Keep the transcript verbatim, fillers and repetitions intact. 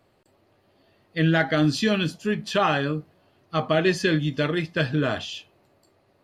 En la canción "Street Child" aparece el guitarrista Slash.